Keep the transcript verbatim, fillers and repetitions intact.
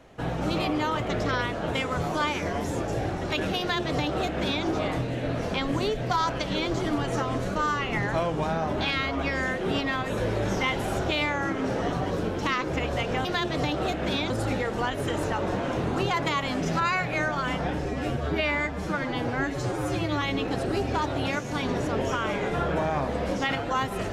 We didn't know at the time they were flares. But they came up and they hit the engine. And we thought the engine was on fire. Oh, wow. And you're, you know, that scare tactic that goes came up and they hit the engine through your blood system. We had that entire airline prepared for an emergency landing because we thought the airplane was on fire. Wow. But it wasn't.